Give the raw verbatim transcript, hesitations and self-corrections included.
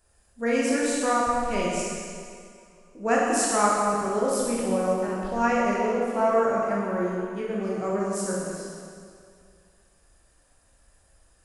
Razor strop paste. Wet the strop with a little sweet oil and apply a little flour of emery evenly over the surface.